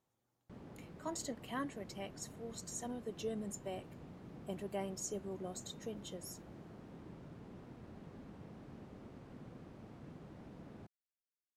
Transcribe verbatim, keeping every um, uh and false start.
Constant counterattacks forced some of the Germans back and regained several lost trenches.